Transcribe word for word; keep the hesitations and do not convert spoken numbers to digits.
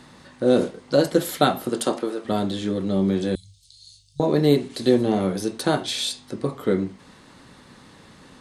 Uh, that's the flap for the top of the blind as you would normally do. What we need to do now is attach the book room